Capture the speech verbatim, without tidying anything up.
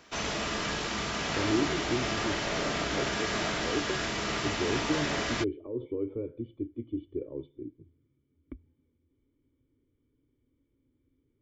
Daneben finden sich zahlreiche Wälder und Wäldler, die durch Ausläufer dichte Dickichte ausbilden.